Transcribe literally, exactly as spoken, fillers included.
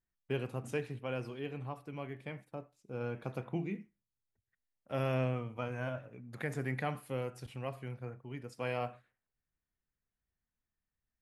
wäre tatsächlich, weil er so ehrenhaft immer gekämpft hat, äh, Katakuri. Äh, weil er, du kennst ja den Kampf äh, zwischen Ruffy und Katakuri, das war ja